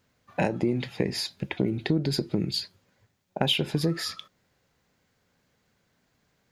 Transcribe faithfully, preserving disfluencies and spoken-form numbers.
At the interface between two disciplines, astrophysics